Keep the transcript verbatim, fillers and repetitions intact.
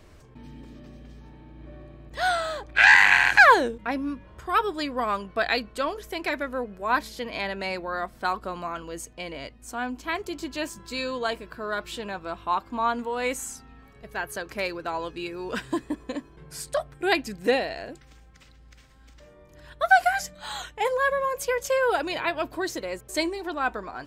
I'm probably wrong, but I don't think I've ever watched an anime where a Falcomon was in it. So I'm tempted to just do like a corruption of a Hawkmon voice, if that's okay with all of you. Stop right there. Oh my gosh! And Labramon's here too! I mean, I, of course it is. Same thing for Labramon.